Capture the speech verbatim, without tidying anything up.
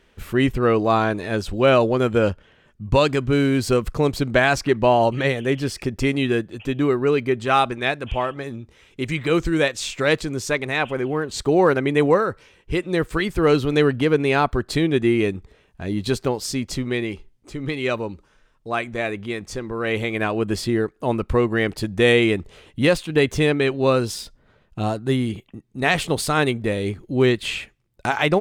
free throw line as well. One of the bugaboos of Clemson basketball, man, they just continue to to do a really good job in that department. And if you go through that stretch in the second half where they weren't scoring, I mean, they were hitting their free throws when they were given the opportunity, and uh, you just don't see too many too many of them like that. Again, Tim Bourret hanging out with us here on the program today. And yesterday, Tim, it was uh, the National Signing Day, which I, I don't